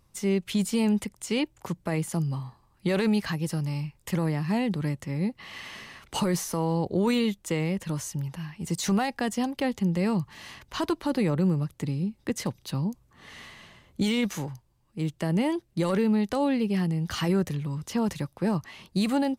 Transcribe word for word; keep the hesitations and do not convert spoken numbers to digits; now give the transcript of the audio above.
비지엠 특집 굿바이 썸머. 여름이 가기 전에 들어야 할 노래들. 벌써 오 일째 들었습니다. 이제 주말까지 함께 할 텐데요. 파도 파도 여름 음악들이 끝이 없죠. 일 부 일단은 여름을 떠올리게 하는 가요들로 채워드렸고요. 이 부는